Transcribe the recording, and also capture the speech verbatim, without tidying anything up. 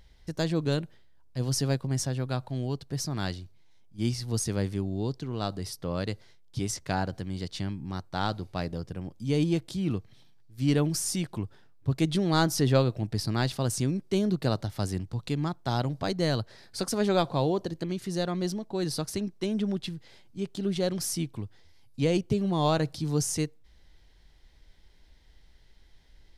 Você tá jogando, aí você vai começar a jogar com outro personagem. E aí você vai ver o outro lado da história, que esse cara também já tinha matado o pai da outra... E aí aquilo vira um ciclo. Porque de um lado você joga com o personagem e fala assim, eu entendo o que ela tá fazendo, porque mataram o pai dela. Só que você vai jogar com a outra e também fizeram a mesma coisa. Só que você entende o motivo. E aquilo gera um ciclo. E aí tem uma hora que você...